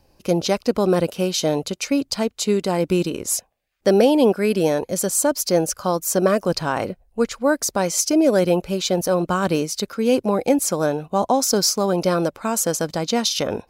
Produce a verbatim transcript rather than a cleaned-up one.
injectable medication to treat type two diabetes. The main ingredient is a substance called semaglutide, which works by stimulating patients' own bodies to create more insulin while also slowing down the process of digestion.